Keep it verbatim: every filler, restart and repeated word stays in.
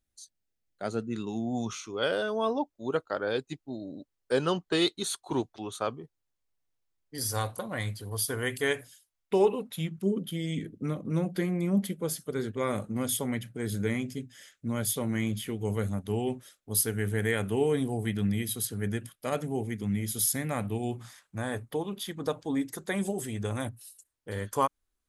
casa de luxo, é uma loucura, cara. É tipo, é não ter escrúpulo, sabe? Exatamente. Você vê que é todo tipo de. Não, não tem nenhum tipo assim, por exemplo, ah, não é somente o presidente, não é somente o governador, você vê vereador envolvido nisso, você vê deputado envolvido nisso, senador, né? Todo tipo da política está envolvida, né? É, claro.